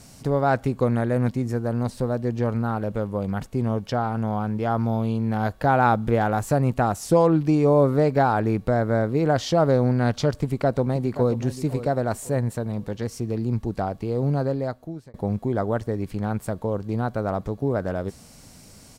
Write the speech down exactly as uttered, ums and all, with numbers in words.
Trovati con le notizie del nostro radiogiornale per voi. Martino Giano, andiamo in Calabria. La sanità, soldi o regali per rilasciare un certificato medico e giustificare l'assenza nei processi degli imputati è una delle accuse con cui la Guardia di Finanza, coordinata dalla Procura della Repubblica,